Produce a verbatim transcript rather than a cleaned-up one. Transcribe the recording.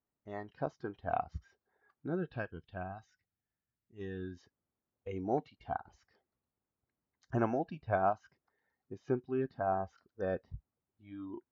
and custom tasks. Another type of task is a multitask. And a multitask is simply a task that you